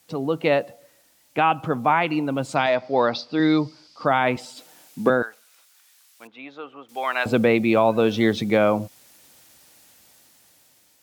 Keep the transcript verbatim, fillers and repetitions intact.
to look at God providing the Messiah for us through Christ's birth. When Jesus was born as a baby all those years ago,